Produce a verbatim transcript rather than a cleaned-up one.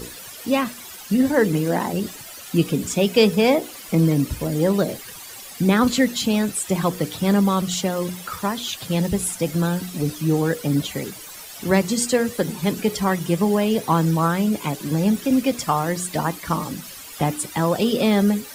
Yeah, you heard me right. You can take a hit and then play a lick. Now's your chance to help the Canna Mom Show crush cannabis stigma with your entry. Register for the Hemp Guitar giveaway online at lamkin guitars dot com. That's L A M